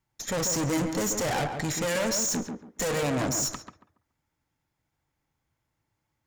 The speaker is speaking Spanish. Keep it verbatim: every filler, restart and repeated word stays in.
Residentes de acuíferos subterráneos.